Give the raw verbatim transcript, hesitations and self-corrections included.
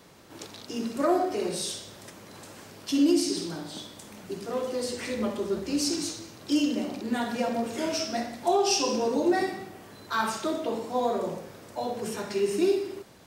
οι πρώτες κινήσεις μας, οι πρώτες χρηματοδοτήσεις είναι να διαμορφώσουμε όσο μπορούμε αυτό το χώρο όπου θα κληθεί